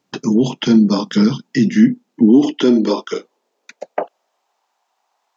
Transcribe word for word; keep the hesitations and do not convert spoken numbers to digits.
Wurtemberger et du Wurtemberger.